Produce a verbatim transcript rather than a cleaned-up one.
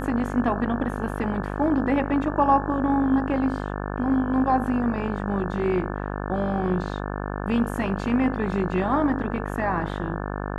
Você disse então que não precisa ser muito fundo, de repente eu coloco num, naqueles, num, num vasinho mesmo de uns vinte centímetros de diâmetro, o que, que você acha?